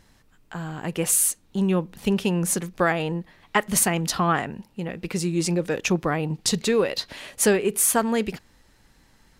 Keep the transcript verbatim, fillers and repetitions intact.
uh, I guess, in your thinking sort of brain at the same time, you know, because you're using a virtual brain to do it. So it's suddenly become